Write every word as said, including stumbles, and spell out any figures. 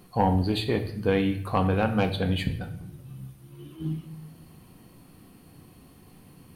آموزش ابتدایی کاملا مجانی شدن.